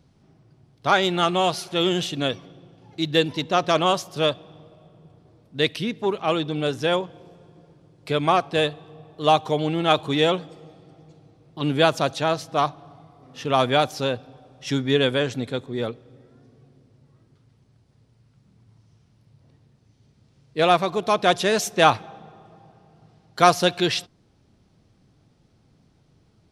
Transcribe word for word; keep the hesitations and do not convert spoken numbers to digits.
taina noastră înșine, identitatea noastră de chipuri al lui Dumnezeu, chemate la comuniunea cu El în viața aceasta și la viață și iubire veșnică cu El. El a făcut toate acestea ca să câștige